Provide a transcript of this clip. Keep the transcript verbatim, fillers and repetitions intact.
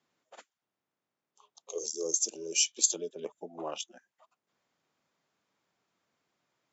как сделать стреляющие пистолеты легко бумажные